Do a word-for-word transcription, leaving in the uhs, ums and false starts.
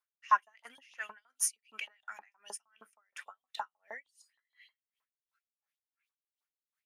have that in the show notes. You can get it on Amazon for twelve dollars.